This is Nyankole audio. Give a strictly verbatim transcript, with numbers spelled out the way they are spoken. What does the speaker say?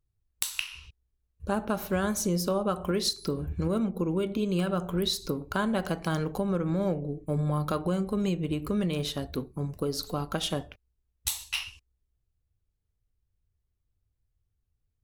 Papa Francis ow'abakristo niwe mukuru w'ediini y'abakristo kandi akatandika omurimo ogu omu mwaka gw'enkumi ibiri ikumi n'eshatu omu kwezi kwa kashatu.